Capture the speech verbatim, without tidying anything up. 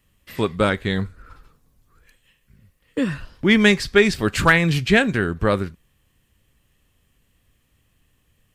flip back here. We make space for transgender, brother.